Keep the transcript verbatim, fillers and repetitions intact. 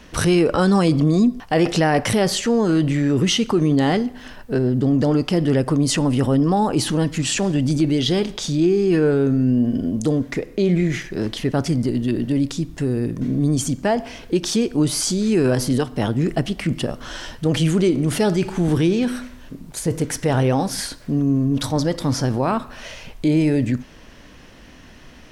Après un an et demi, avec la création euh, du rucher communal, euh, donc dans le cadre de la commission environnement et sous l'impulsion de Didier Bégel, qui est euh, donc élu, euh, qui fait partie de, de, de l'équipe euh, municipale et qui est aussi, euh, à ses heures perdues, apiculteur. Donc il voulait nous faire découvrir cette expérience, nous, nous transmettre un savoir et euh, du coup,